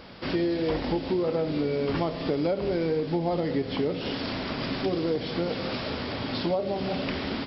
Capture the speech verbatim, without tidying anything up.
Koku veren maddeler buhara geçiyor. Burada işte su var mı?